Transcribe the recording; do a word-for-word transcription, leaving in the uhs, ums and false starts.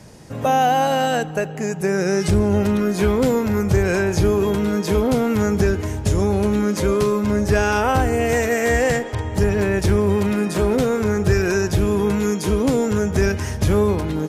पातक दिल झूम झूम दिल झूम झूम दिल झूम झूम जाए, दिल झूम झूम दिल झूम झूम दिल झूम